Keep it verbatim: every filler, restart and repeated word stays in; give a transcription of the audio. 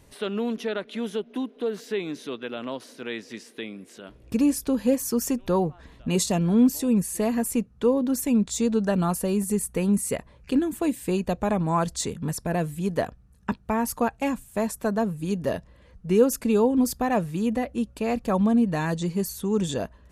Questo annuncio era chiuso tutto il senso della nostra esistenza. Cristo ressuscitou. Neste anúncio encerra-se todo o sentido da nossa existência, que não foi feita para a morte, mas para a vida. A Páscoa é a festa da vida. Deus criou-nos para a vida e quer que a humanidade ressurja.